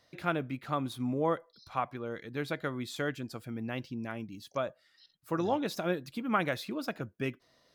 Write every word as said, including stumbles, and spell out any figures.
It kind of becomes more popular. There's like a resurgence of him in nineteen nineties. But for the yeah. longest time, keep in mind, guys, he was like a big